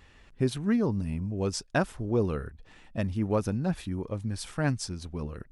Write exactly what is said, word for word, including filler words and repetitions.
His real name was F. Willard, and he was a nephew of Miss Frances Willard.